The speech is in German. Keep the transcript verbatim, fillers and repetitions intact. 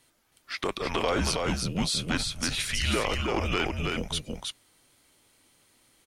Statt an Reisebüros wenden sich viele an Online-Buchungs.